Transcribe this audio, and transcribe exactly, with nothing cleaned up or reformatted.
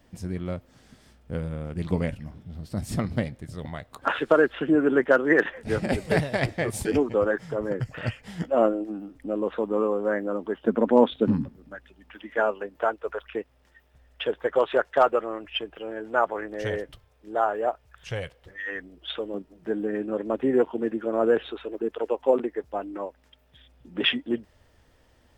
del, eh, del governo sostanzialmente, insomma, ecco. Ah, si fa il segno delle carriere che ho sostenuto onestamente. No, non lo so da dove vengono queste proposte, non mi permetto di giudicarle, intanto perché certe cose accadono, non c'entrano nel Napoli né certo. l'Aia. Certo. Eh, sono delle normative, o come dicono adesso sono dei protocolli che vanno deci-